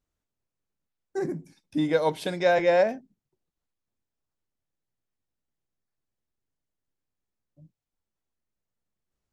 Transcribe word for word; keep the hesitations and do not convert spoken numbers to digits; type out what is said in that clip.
ठीक है, ऑप्शन क्या आ गया है?